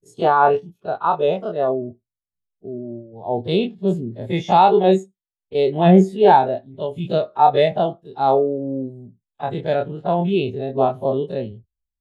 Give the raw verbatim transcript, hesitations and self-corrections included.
que a área que fica aberta, né, ao, ao, ao tempo, assim, é fechado, mas é, não é resfriada. Então fica aberta ao, ao, a temperatura do ambiente, né, do lado fora do trem.